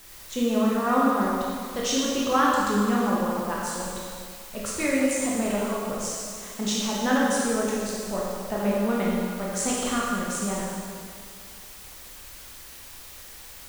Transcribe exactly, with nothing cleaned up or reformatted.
She knew in her own heart that she would be glad to do no more work of that sort. Experience had made her hopeless, and she had none of the spiritual support that made women like Saint Catherine of Siena.